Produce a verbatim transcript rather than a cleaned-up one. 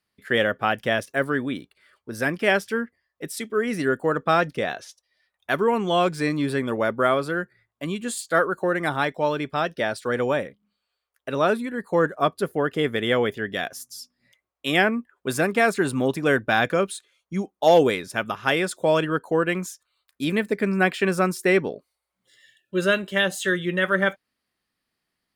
create our podcast every week. With Zencastr, it's super easy to record a podcast. Everyone logs in using their web browser, and you just start recording a high-quality podcast right away. It allows you to record up to four K video with your guests. And with Zencastr's multi-layered backups, you always have the highest quality recordings, even if the connection is unstable. With Zencastr, you never have